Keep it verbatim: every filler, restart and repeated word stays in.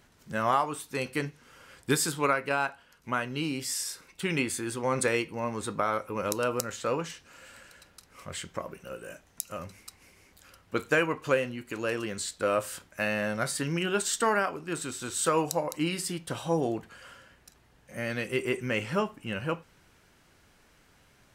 Now I was thinking, this is what I got my niece, two nieces, one's eight, one was about eleven or so-ish. I should probably know that. Um, but they were playing ukulele and stuff, and I said, let's start out with this. This is so hard, easy to hold, and it, it may help, you know, help